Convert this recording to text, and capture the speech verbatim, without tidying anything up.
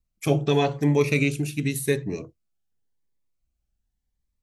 Çok da vaktim boşa geçmiş gibi hissetmiyorum.